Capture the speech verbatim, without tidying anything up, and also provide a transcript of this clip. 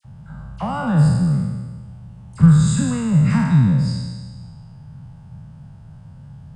honestly, pursuing happiness.